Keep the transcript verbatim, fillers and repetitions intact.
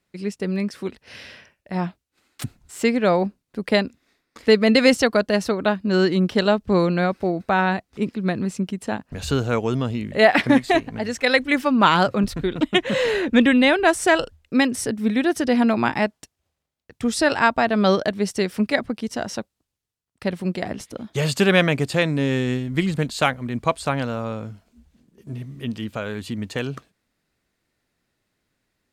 virkelig stemningsfuldt. Ja, sikkert dog, du kan. Det, men det vidste jeg godt, da jeg så dig nede i en kælder på Nørrebro. Bare enkelt mand med sin guitar. Jeg sidder her og rødmer helt. Ja. Kan ikke se, men... Ej, det skal ikke blive for meget, undskyld. Men du nævnte også selv, mens at vi lytter til det her nummer, at du selv arbejder med, at hvis det fungerer på guitar, så kan det fungere alle steder. Ja, så det der med, at man kan tage en øh, hvilken som helst sang, om det er en popsang eller en, en, en, en metal,